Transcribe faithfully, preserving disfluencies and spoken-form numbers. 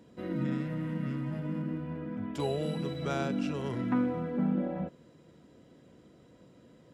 Don't imagine